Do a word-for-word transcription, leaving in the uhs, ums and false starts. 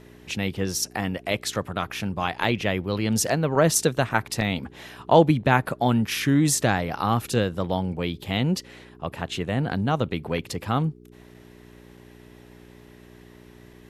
Acres and extra production by A J Williams and the rest of the Hack team. I'll be back on Tuesday after the long weekend. I'll catch you then. Another big week to come.